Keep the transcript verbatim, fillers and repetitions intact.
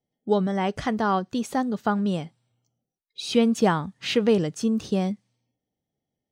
我们来看到第三个方面，宣讲是为了今天。